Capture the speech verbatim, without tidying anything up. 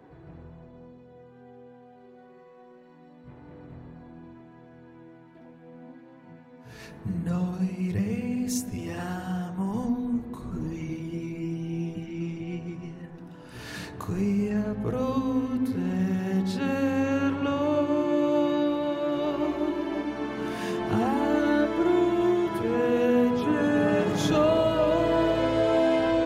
Noi restiamo qui, qui a proteggerlo, a proteggerci.